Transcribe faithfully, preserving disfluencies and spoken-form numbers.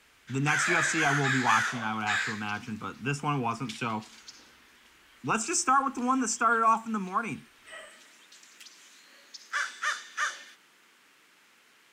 the next U F C I will be watching, I would have to imagine, but this one wasn't. So let's just start with the one that started off in the morning.